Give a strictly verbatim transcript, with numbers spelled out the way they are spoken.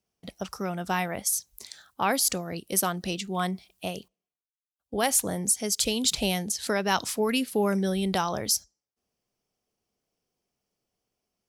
of coronavirus. Our story is on page one A. Westlands has changed hands for about forty-four million dollars.